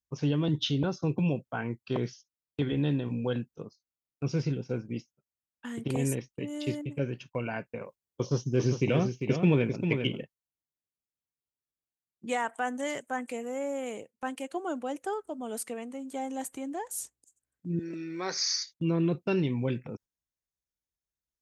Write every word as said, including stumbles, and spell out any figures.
o se llaman chinos, son como panques que vienen envueltos. No sé si los has visto. Que tienen Panques, este eh, chispitas de chocolate o cosas de ese Cosas de ese estilo. Es estilo. como de Es como de mantequilla. ya, pan de, panque de, panque como envuelto, como los que venden ya en las tiendas. Mm, Más, no, no tan envueltos.